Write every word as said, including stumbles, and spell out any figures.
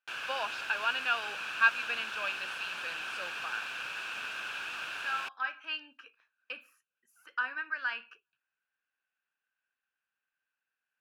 But I want to know, have you been enjoying this season so far? So I think it's. I remember like